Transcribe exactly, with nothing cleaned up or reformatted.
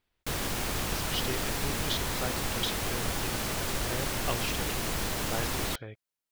Es bestehen erhebliche Preisunterschiede je nach Qualität, Ausstattung und leistungsfähigkeit.